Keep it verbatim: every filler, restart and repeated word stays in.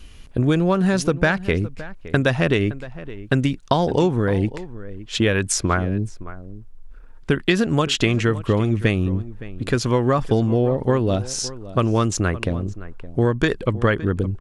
And when one has the backache, and the headache, and the all-over ache, she added, smiling, there isn't much danger of growing vain because of a ruffle more or less on one's nightgown, or a bit of bright ribbon.